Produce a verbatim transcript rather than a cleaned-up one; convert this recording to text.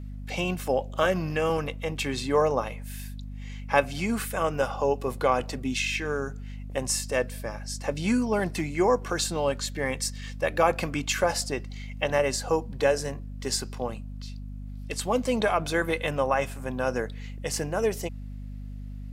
painful unknown enters your life, have you found the hope of God to be sure and steadfast? Have you learned through your personal experience that God can be trusted and that his hope doesn't disappoint? It's one thing to observe it in the life of another. It's another thing